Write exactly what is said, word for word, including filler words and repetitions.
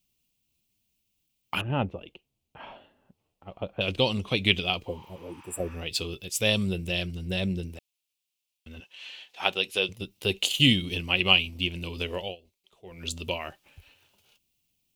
I had like I, I- I'd gotten quite good at that point, at, like deciding, right, so it's them, then them, then them, then them, and then I had like the, the the queue in my mind, even though they were all corners of the bar.